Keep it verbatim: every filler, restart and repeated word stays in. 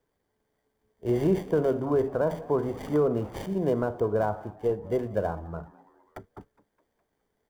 Esistono due trasposizioni cinematografiche del dramma.